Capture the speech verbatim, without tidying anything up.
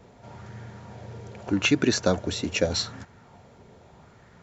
включи приставку сейчас